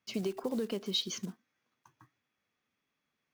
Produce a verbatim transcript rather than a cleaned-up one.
Suit des cours de catéchisme.